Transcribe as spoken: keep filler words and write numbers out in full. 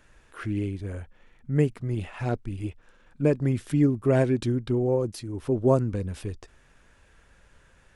Creator, make me happy. Let me feel gratitude towards you for one benefit.